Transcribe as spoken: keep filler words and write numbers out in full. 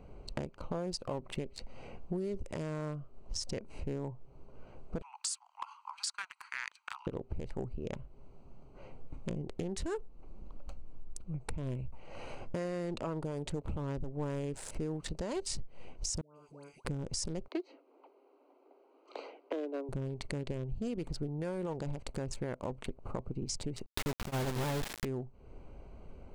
a closed object with our step fill, but a lot smaller. I'm just going to create a little petal here and enter. Okay, and I'm going to apply the wave fill to that. So we go selected, and I'm going to go down here because we no longer have to go through our object properties to, to apply the wave fill.